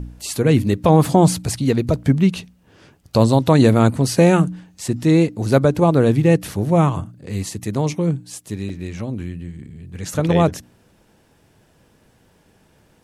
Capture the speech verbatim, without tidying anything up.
artistes-là, ils venaient pas en France parce qu'il n'y avait pas de public. De temps en temps, il y avait un concert, c'était aux abattoirs de la Villette, faut voir. Et c'était dangereux. C'était les, les gens du, du, de l'extrême droite.